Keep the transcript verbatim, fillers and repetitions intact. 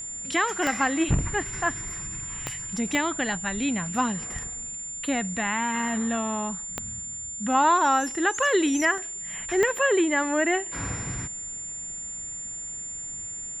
¿Qué hago con la pallina? Giochiamo con la pallina, Bolt. Che bello! Bolt, la pallina! È la pallina, amore!